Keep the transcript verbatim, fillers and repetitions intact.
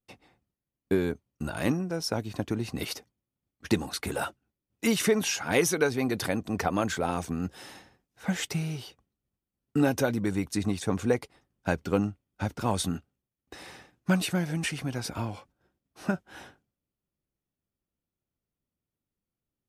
Äh, nein, das sage ich natürlich nicht. Stimmungskiller. Ich find's scheiße, dass wir in getrennten Kammern schlafen. Versteh ich. Natalie bewegt sich nicht vom Fleck, halb drin, halb draußen. Manchmal wünsche ich mir das auch.